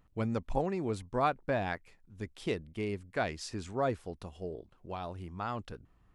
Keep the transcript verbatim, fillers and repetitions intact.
When the pony was brought back, the kid gave Geiss his rifle to hold while he mounted.